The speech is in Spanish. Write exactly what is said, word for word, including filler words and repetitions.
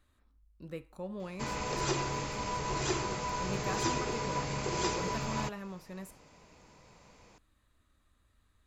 de cómo es. En mi caso en particular, esta fue una de las emociones